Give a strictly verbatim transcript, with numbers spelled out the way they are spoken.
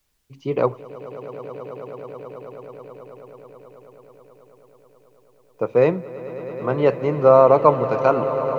كتير قوي. انت فاهم؟ تمانية اتنين ده رقم متخلف.